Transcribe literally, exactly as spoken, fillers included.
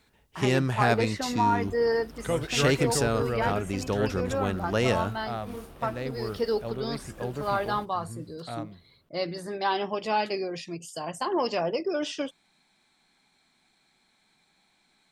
him having to shake himself out of these doldrums when Leia um, and they were elderly, older people. Um, Bizim yani hocayla görüşmek istersen hocayla görüşürsün.